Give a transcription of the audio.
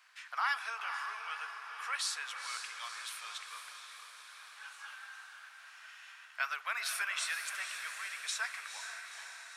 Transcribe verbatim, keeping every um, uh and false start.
And I've heard a rumour that Chris is working on his first book. And that when he's finished it, he's thinking of reading a second one.